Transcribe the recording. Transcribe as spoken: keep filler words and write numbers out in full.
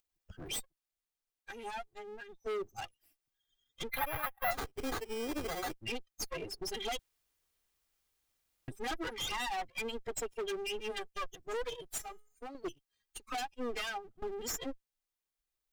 person I have in my whole life. And coming across these media like MakeSpace was a head. I've never had any particular media that devoted itself fully to cracking down on misinformation